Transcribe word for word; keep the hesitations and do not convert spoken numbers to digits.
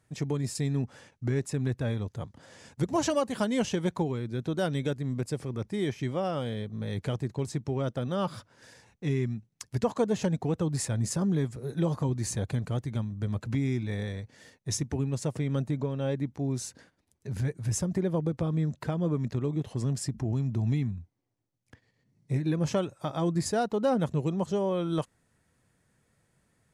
שבו ניסינו בעצם לתעל אותם. וכמו שאמרתי לך, אני יושב וקורא את זה, אתה יודע, אני הגעתי מבית ספר דתי, ישיבה, הכרתי את כל סיפורי התנ"ך, ותוך כדי שאני קורא את האודיסאה, אני שם לב, לא רק האודיסאה, כן, קראתי גם במקביל, סיפורים נוספים, אנטיגונה, אדיפוס, ו- ושמתי לב הרבה פעמים כמה במיתולוגיות חוזרים סיפורים דומים. למשל, האודיסאה, אתה יודע, אנחנו יכולים לחשוב...